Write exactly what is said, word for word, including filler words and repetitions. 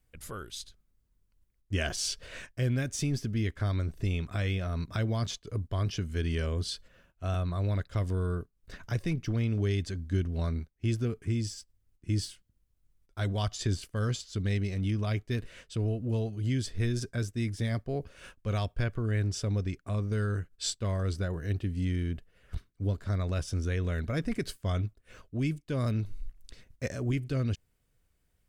at first. Yes. And that seems to be a common theme. I, um, I watched a bunch of videos. Um, I want to cover, I think Dwayne Wade's a good one. He's the, he's, he's, I watched his first, so maybe, and you liked it. So we'll, we'll use his as the example, but I'll pepper in some of the other stars that were interviewed, what kind of lessons they learned. But I think it's fun. We've done, we've done a